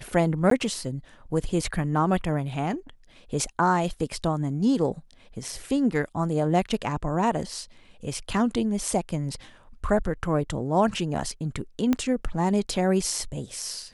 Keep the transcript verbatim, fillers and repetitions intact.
Friend Murchison, with his chronometer in hand, his eye fixed on the needle, his finger on the electric apparatus, is counting the seconds preparatory to launching us into interplanetary space.